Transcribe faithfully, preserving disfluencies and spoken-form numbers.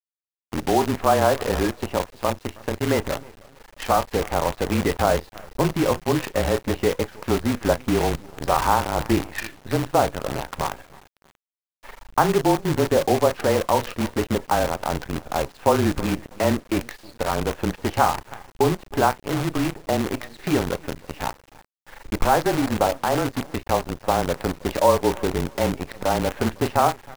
Die Bodenfreiheit erhöht sich auf zwanzig Zentimeter. Schwarze Karosseriedetails und die auf Wunsch erhältliche Exklusivlackierung Sahara Beige sind weitere Merkmale. Angeboten wird der Overtrail ausschließlich mit Allradantrieb als Vollhybrid M X dreihundertfünfzig H und Plug-in-Hybrid M X vierhundertfünfzig H. Die Preise liegen bei einundsiebzigtausendzweihundertfünfzig Euro für den M X dreihundertfünfzig H